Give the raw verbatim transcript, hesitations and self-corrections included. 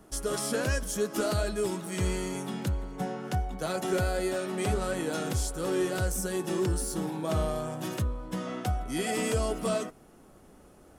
Что шепчет о любви, такая милая, что я сойду с ума. Ее по...